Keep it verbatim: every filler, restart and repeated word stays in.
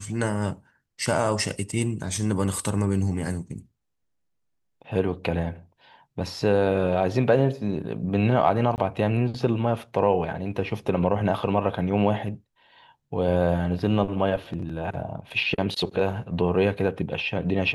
لنا شقة أو شقتين عشان نبقى نختار ما بينهم يعني وكده. حلو الكلام. بس آه، عايزين بقى ننزل بننا قاعدين اربع ايام ننزل الميه في الطراوه. يعني انت شفت لما روحنا اخر مره كان يوم واحد، ونزلنا الميه في ال- في الشمس وكده الظهريه كده بتبقى الش- الدنيا